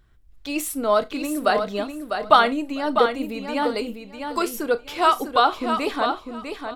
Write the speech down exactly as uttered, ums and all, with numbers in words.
ਕੀ snorkelling ਵਰਗੀਆਂ ਪਾਣੀ ਦੀਆਂ ਗਤੀਵਿਧੀਆਂ ਲਈ ਕੋਈ ਸੁਰੱਖਿਆ ਉਪਾਅ ਹੁੰਦੇ ਹਨ?